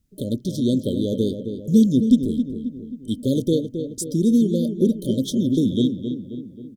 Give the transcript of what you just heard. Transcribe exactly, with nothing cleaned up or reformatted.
Connect ചെയ്യാൻ കഴിയാതെ ഞാൻ ഞെട്ടിപ്പോയി. ഇക്കാലത്ത് സ്ഥിരതയുള്ള ഒരു കണക്ഷൻ ഇവിടെ ഇല്ല.